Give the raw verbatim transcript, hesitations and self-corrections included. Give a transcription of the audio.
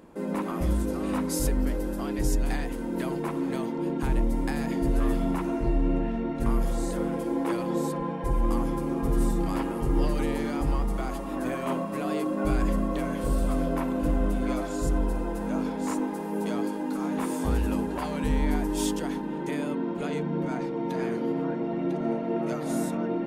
Uh, sipping on this act, don't know how to act. Uh, uh, uh, my loaded on my back, it'll blow you back. Yeah, uh, yeah, yeah, yeah. My loaded at the strap, it'll blow you back. Damn.